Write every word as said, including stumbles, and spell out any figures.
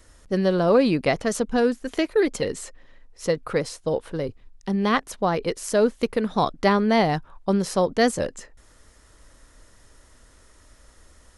Then the lower you get, I suppose, the thicker it is, said Chris thoughtfully. And that's why it's so thick and hot down there on the salt desert.